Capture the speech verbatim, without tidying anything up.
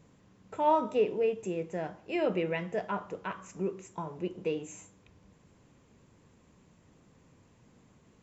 called Gateway Theatre it will be rented out to arts groups on weekdays